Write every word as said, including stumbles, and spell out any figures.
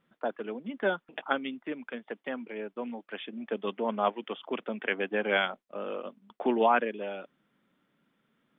Statele Unite. Amintim că în septembrie domnul președinte Dodon a avut o scurtă întrevedere uh, în culoarele